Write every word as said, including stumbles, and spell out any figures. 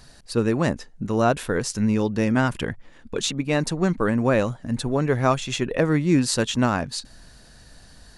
So they went, the lad first and the old dame after, but she began to whimper and wail, and to wonder how she should ever use such knives.